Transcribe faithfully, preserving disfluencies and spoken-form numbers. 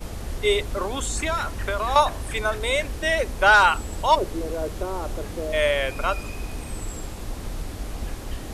e Russia, però finalmente da oggi in realtà, perché tra